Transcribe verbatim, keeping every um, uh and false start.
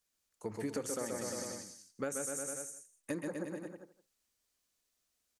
كمبيوتر ساينس بس. انت